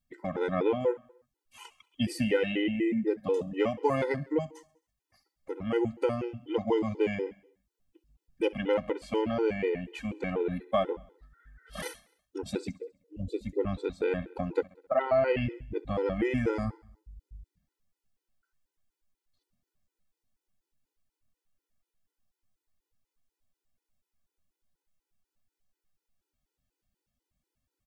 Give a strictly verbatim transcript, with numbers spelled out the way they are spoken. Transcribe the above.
ordenador, y sí, hay de todo. Yo, por ejemplo, pero me gustan los juegos de, de primera persona, de shooter o de disparo. No sé si, no sé si conoces el Counter-Strike de toda la vida.